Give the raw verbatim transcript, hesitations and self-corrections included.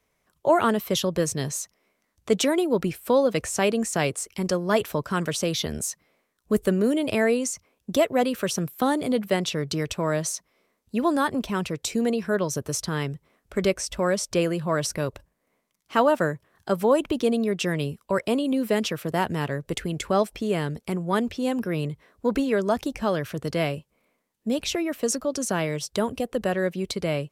or on official business. The journey will be full of exciting sights and delightful conversations. With the moon in Aries, get ready for some fun and adventure, dear Taurus. You will not encounter too many hurdles at this time, predicts Taurus Daily Horoscope. However, avoid beginning your journey, or any new venture for that matter, between twelve p m and one p m Green will be your lucky color for the day. Make sure your physical desires don't get the better of you today,